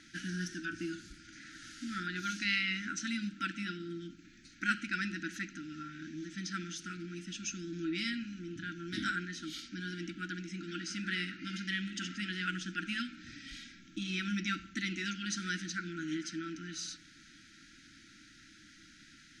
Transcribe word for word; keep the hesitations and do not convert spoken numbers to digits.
de este partido? Bueno, yo creo que ha salido un partido prácticamente perfecto. En defensa hemos estado, como dice Suso, muy bien. Mientras nos metan eso, menos de veinticuatro veinticinco goles, siempre vamos a tener muchas opciones de llevarnos el partido. Y hemos metido treinta y dos goles a una defensa como la de Elche, ¿no? Entonces...